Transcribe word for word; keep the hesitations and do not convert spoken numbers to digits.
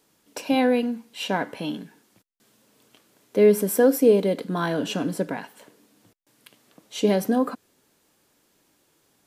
tearing, sharp pain. There is associated mild shortness of breath. She has no